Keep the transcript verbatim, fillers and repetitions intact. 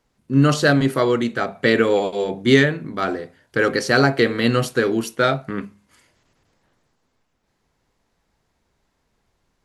no sea mi favorita, pero bien, vale. Pero que sea la que menos te gusta. mm.